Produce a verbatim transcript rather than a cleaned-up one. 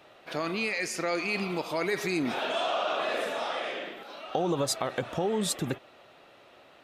All of us are opposed to the